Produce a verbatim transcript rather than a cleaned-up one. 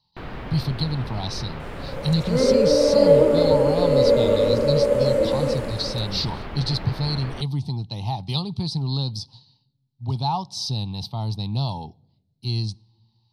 be forgiven for our sin. And you can see sin all around this family, at least the concept of sin sure. is just pervading everything that they have. The only person who lives without sin, as far as they know, is